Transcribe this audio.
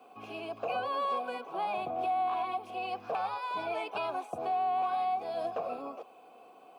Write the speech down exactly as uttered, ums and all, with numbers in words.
Keep you been playing games, keep on making mistakes.